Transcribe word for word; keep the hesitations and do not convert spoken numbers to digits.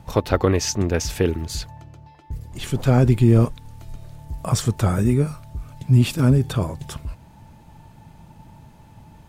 Protagonisten des Films. Ich verteidige ja als Verteidiger nicht eine Tat.